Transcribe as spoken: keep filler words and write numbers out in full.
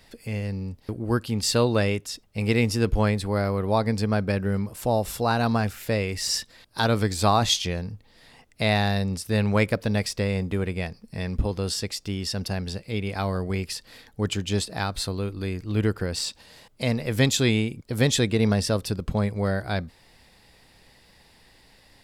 in working so late and getting to the point where I would walk into my bedroom, fall flat on my face out of exhaustion, and then wake up the next day and do it again and pull those sixty, sometimes eighty hour weeks, which are just absolutely ludicrous. And eventually, eventually getting myself to the point where I